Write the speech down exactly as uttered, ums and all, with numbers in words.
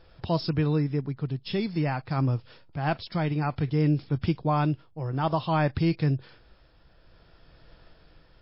possibility that we could achieve the outcome of perhaps trading up again for pick one or another higher pick and